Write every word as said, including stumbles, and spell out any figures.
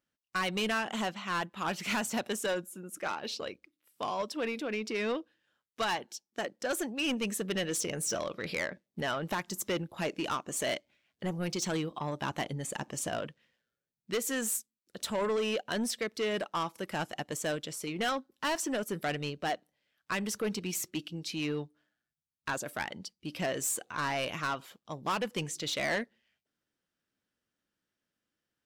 I may not have had podcast episodes since, gosh, like fall twenty twenty-two, but that doesn't mean things have been at a standstill over here. No, in fact, it's been quite the opposite. And I'm going to tell you all about that in this episode. This is a totally unscripted, off-the-cuff episode, just so you know. I have some notes in front of me, but I'm just going to be speaking to you as a friend because I have a lot of things to share.